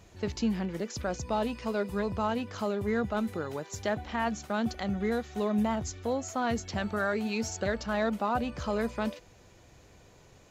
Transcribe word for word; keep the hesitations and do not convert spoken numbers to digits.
fifteen hundred Express Body Color Grille Body Color Rear Bumper with step pads front and rear floor mats full size temporary use spare tire Body Color Front